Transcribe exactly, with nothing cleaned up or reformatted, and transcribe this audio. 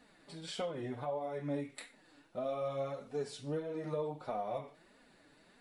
To show you how I make uh, this really low carb